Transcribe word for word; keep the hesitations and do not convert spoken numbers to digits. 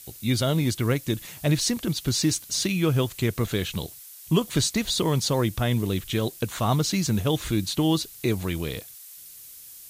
Use only as directed, and if symptoms persist, see your healthcare professional. Look for Stiff Sore and Sorry Pain Relief Gel at pharmacies and health food stores everywhere.